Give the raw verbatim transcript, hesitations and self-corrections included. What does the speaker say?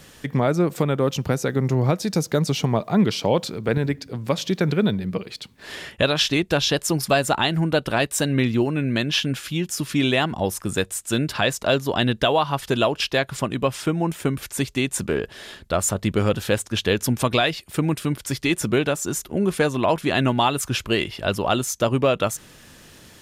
Benedikt Meise von der Deutschen Presseagentur hat sich das Ganze schon mal angeschaut. Benedikt, was steht denn drin in dem Bericht? Ja, da steht, dass schätzungsweise hundertdreizehn Millionen Menschen viel zu viel Lärm ausgesetzt sind. Heißt also eine dauerhafte Lautstärke von über fünfundfünfzig Dezibel. Das hat die Behörde festgestellt. Zum Vergleich, fünfundfünfzig Dezibel, das ist ungefähr so laut wie ein normales Gespräch. Also alles darüber, dass